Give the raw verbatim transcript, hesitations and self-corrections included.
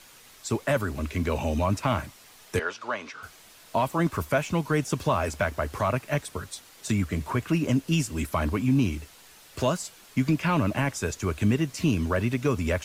so everyone can go home on time. There's Grainger, offering professional-grade supplies backed by product experts so you can quickly and easily find what you need. Plus, you can count on access to a committed team ready to go the extra